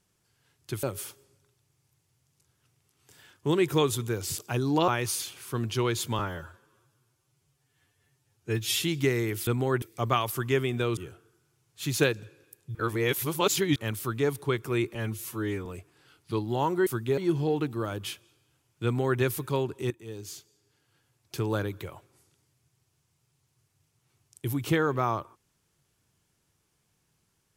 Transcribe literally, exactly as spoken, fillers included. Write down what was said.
to forgive. Well, let me close with this. I love advice from Joyce Meyer that she gave the more about forgiving those. She said, and forgive quickly and freely. The longer you forgive, you hold a grudge, the more difficult it is to let it go. If we care about